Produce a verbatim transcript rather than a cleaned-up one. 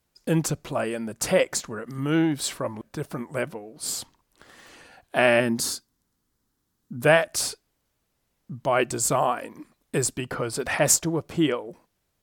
interplay in the text where it moves from different levels. And that, by design, is because it has to appeal